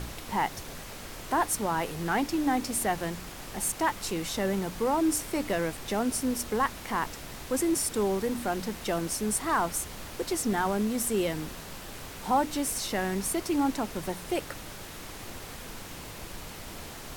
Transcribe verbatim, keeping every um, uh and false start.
pet. That's why in nineteen ninety-seven, a statue showing a bronze figure of Johnson's black cat was installed in front of Johnson's house, which is now a museum. Hodge is shown sitting on top of a thick